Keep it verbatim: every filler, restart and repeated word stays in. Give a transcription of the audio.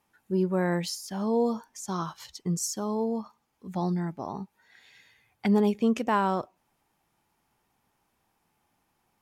We were so soft and so vulnerable. And then I think about